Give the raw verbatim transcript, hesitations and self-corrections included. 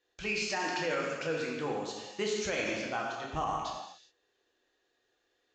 Please stand clear of the closing doors. This train is about to depart.